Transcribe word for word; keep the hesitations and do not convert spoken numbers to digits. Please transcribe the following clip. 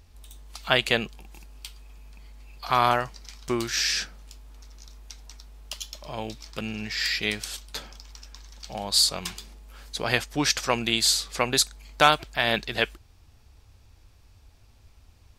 I can R push OpenShift awesome. So I have pushed from this from this tab, and it have